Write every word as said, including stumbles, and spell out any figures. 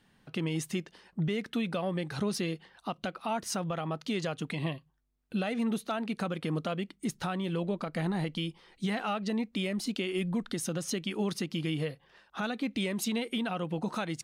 में स्थित बेगतुई गांव में घरों से अब तक आठ शव बरामद किए जा चुके हैं। लाइव हिंदुस्तान की खबर के मुताबिक स्थानीय लोगों का कहना है कि यह आगजनी टीएमसी के एक गुट के सदस्य की ओर से की गई है। हालांकि टीएमसी ने इन आरोपों को खारिज